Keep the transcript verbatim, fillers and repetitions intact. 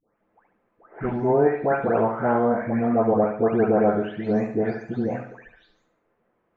Ledesma trabajaba en un laboratorio de radiofrecuencia de estudiantes.